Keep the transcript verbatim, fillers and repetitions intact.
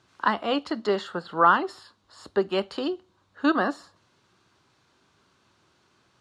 I ate a dish with rice, spaghetti, hummus,